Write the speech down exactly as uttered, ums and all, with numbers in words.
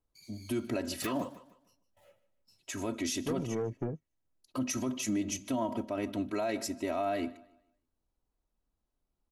deux plats différents. Tu vois que chez toi, Ouais, je tu, vois, ok. quand tu vois que tu mets du temps à préparer ton plat, et cetera, et